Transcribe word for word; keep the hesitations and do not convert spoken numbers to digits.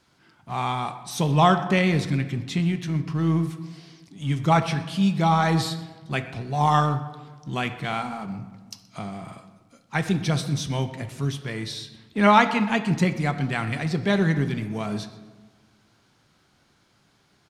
Uh, Solarte is going to continue to improve. You've got your key guys like Pilar, like um, uh, I think Justin Smoke at first base. You know, I can I can take the up and down. He's a better hitter than he was.